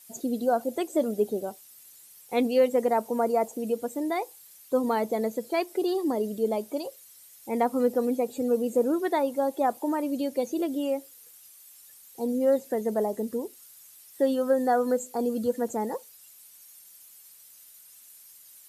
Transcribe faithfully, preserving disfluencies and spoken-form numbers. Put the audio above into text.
आज की वीडियो आखिर तक ज़रूर देखिएगा। एंड व्यूअर्स, अगर आपको हमारी आज की वीडियो पसंद आए तो हमारा चैनल सब्सक्राइब करिए, हमारी वीडियो लाइक करें एंड आप हमें कमेंट सेक्शन में भी ज़रूर बताइएगा कि आपको हमारी वीडियो कैसी लगी है। And viewers, press the bell icon to so you will never miss any video of my channel.